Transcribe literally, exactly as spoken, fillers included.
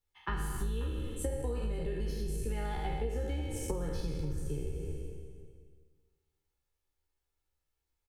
A s tím se pojďme do dnešní skvělé epizody společně pustit.